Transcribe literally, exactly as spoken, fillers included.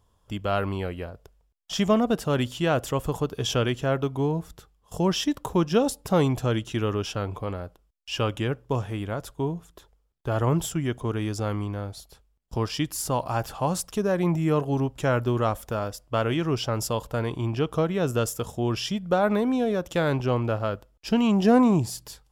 دی برمی آید. شیوانا به تاریکی اطراف خود اشاره کرد و گفت خورشید کجاست تا این تاریکی را روشن کند؟ شاگرد با حیرت گفت در آن سوی کره زمین است. خورشید ساعت هاست که در این دیار غروب کرده و رفته است. برای روشن ساختن اینجا کاری از دست خورشید بر نمی آید که انجام دهد، چون اینجا نیست.